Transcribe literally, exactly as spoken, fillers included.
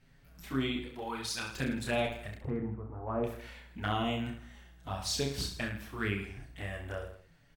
Three boys, uh, Tim and Zach, and Peyton with my wife. Nine, uh, six, and three. And uh,